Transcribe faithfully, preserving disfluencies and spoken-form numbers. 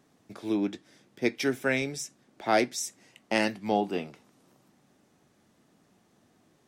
include picture frames, pipes, and molding.